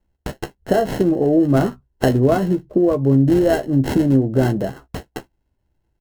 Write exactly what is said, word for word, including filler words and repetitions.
Kassim Ouma aliwahi kuwa bondia nchini Uganda.